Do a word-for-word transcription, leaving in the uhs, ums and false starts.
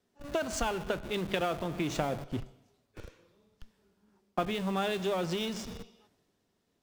सत्तर साल तक इन क़िराअतों की इशाअत की। अभी हमारे जो अजीज